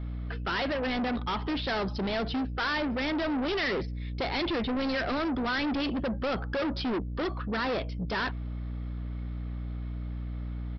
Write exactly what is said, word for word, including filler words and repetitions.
Five at random off their shelves to mail to five random winners. To enter to win your own blind date with a book, go to book riot dot com.